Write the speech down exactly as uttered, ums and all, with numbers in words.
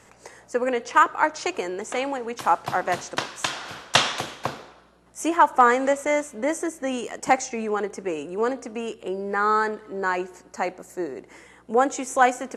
So we're going to chop our chicken the same way we chopped our vegetables. See how fine this is? This is the texture you want it to be. You want it to be a non-knife type of food. Once you slice it to